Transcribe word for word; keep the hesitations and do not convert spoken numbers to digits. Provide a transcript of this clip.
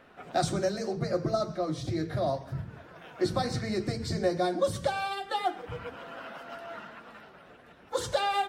That's when a little bit of blood goes to your cock. It's basically your dick's in there going, what's going on? What's going